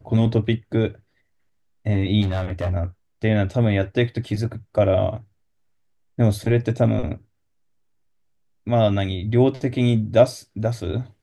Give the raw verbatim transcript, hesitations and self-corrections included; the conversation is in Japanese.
このトピック、えーいいな、みたいな、っていうのは多分やっていくと気づくから、でもそれって多分、まあ何、量的に出す、出す